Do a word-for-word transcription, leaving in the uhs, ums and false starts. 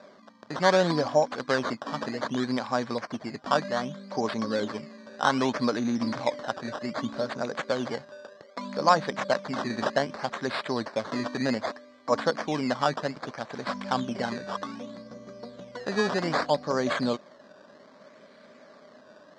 It's not only the hot abrasive catalyst moving at high velocity through the pipeline, causing erosion, and ultimately leading to hot catalyst leaks and personnel exposure. The life expectancy of the spent catalyst storage vessel is diminished, while trucks holding the high temperature catalyst can be damaged. There's also the operational